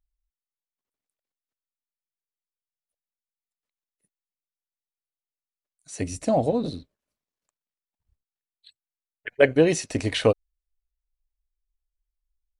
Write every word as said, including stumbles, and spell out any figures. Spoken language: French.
Ça existait en rose? BlackBerry, c'était quelque chose.